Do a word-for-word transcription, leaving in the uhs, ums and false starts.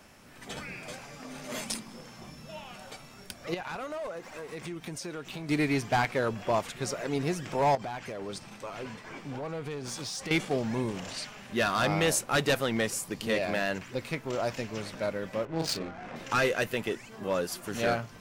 Yeah, I don't know if you would consider King Dedede's back air buffed, because, I mean, his brawl back air was uh, one of his staple moves. Yeah, I uh, miss. I definitely missed the kick, yeah, man. The kick, I think, was better, but we'll see. I, I think it was, for sure. Yeah.